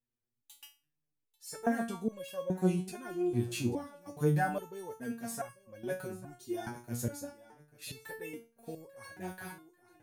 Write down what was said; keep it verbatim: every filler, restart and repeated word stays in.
Saɓara ta goma sha bakwai tana nuni da cewa akwai damar baiwa ɗan ƙasa mallakar dukiya a ƙasarsa shi kaɗai ko a haɗaka.